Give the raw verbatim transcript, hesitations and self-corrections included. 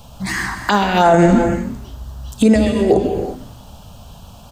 Um, you know,